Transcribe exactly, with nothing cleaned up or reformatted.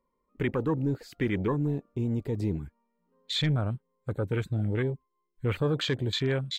Преподобных Спиридона и Никодима. Σήμερα θα κατρίσει Νοεμβρίου η Ορθόδοξη Εκκλησία